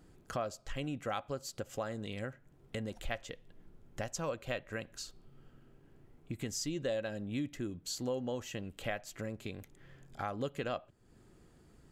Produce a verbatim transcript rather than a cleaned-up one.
cause tiny droplets to fly in the air, and they catch it. That's how a cat drinks. You can see that on YouTube, slow motion cats drinking. Uh, look it up.